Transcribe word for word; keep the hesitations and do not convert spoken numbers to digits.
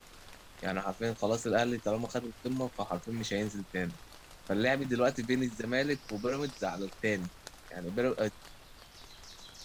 يعني حرفيا خلاص الاهلي طالما خد القمه فحرفيا مش هينزل تاني. فاللعب دلوقتي بين الزمالك وبيراميدز على التاني، يعني بيراميدز